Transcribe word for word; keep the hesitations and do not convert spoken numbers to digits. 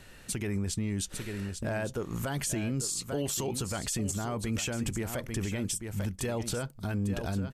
So getting this news, so getting this news. Uh, that vaccines, uh, that vaccines, all sorts of vaccines now are being shoone to be effective against the Delta and, and